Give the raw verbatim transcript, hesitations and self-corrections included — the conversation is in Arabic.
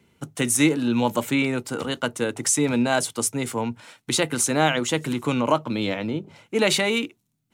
تجزيء الموظفين وطريقة تقسيم الناس وتصنيفهم بشكل صناعي وشكل يكون رقمي يعني إلى شيء